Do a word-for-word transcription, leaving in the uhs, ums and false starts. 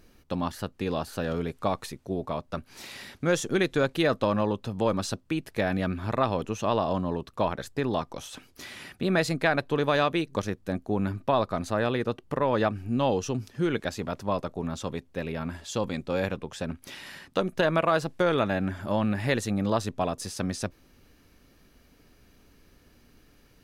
tilassa jo yli kaksi kuukautta. Myös ylityökielto on ollut voimassa pitkään ja rahoitusala on ollut kahdesti lakossa. Viimeisin käänne tuli vajaa viikko sitten, kun palkansaajaliitot Pro ja Nousu hylkäsivät valtakunnan sovittelijan sovintoehdotuksen. Toimittajamme Raisa Pöllänen on Helsingin Lasipalatsissa, missä